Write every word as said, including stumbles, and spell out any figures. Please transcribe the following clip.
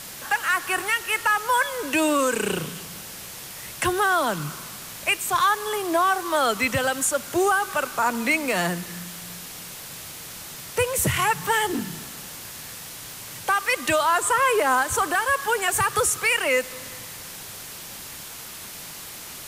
Dan akhirnya kita mundur. Come on. It's only normal di dalam sebuah pertandingan. Things happen. Tapi doa saya, saudara punya satu spirit.